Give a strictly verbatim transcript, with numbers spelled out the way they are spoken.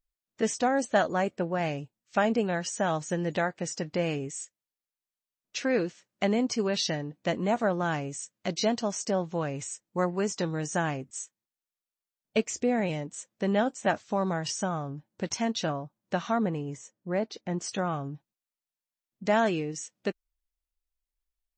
The stars that light the way, finding ourselves in the darkest of days. Truth, an intuition that never lies, a gentle still voice, where wisdom resides. Experience, the notes that form our song, potential, the harmonies, rich and strong. Values, the